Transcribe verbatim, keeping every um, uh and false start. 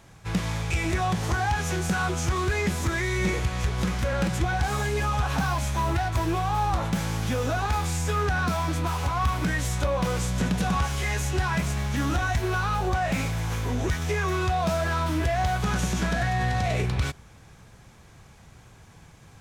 In your presence I'm truly free. Prepare to dwell in your house forevermore. Your love surrounds, my heart restores. Through darkest nights you light my way. With you, Lord, I'll never stray.